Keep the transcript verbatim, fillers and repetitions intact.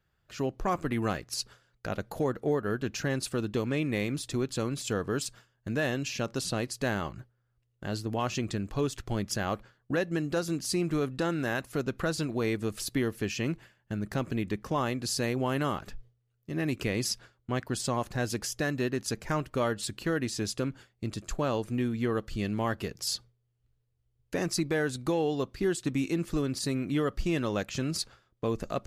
intellectual property rights, got a court order to transfer the domain names to its own servers, and then shut the sites down. As the Washington Post points out, Redmond doesn't seem to have done that for the present wave of spear phishing, and the company declined to say why not. In any case, Microsoft has extended its AccountGuard security system into twelve new European markets. Fancy Bear's goal appears to be influencing European elections, both up